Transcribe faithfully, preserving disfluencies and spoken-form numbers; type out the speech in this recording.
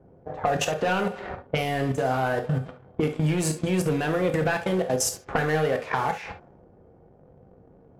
hard shutdown, and uh, it use use the memory of your backend as primarily a cache.